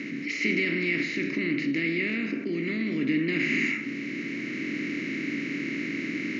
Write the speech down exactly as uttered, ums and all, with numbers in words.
Ces dernières se comptent d'ailleurs au nombre de neuf.